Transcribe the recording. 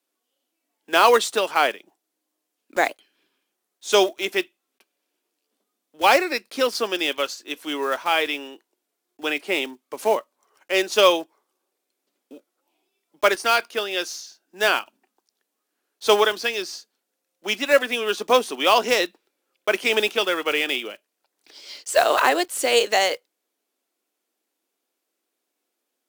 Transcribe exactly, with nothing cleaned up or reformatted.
Now we're still hiding. Right. So if it... Why did it kill so many of us if we were hiding when it came before? And so... But it's not killing us now. So what I'm saying is, we did everything we were supposed to. We all hid, but it came in and killed everybody anyway. So I would say that